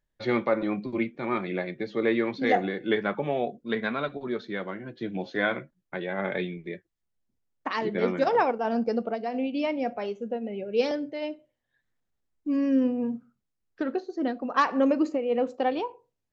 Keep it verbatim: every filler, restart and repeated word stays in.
para ni un turista más. Y la gente suele, yo no sé, La- le- les da como, les gana la curiosidad, van a chismosear allá a India, Tal vez yo, la literalmente. verdad, no entiendo. Por allá no iría ni a países del Medio Oriente. Mm, creo que eso serían como. Ah, no me gustaría ir a Australia.